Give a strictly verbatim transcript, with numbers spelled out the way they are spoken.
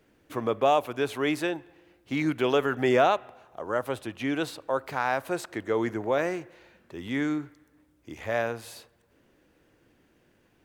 from above for this reason, he who delivered me up, a reference to Judas or Caiaphas, could go either way. To you, he has